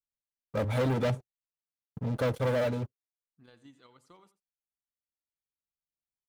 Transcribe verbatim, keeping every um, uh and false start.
طب حلو ده، ممكن اتفرج عليه. لذيذ أوي، بس هو بس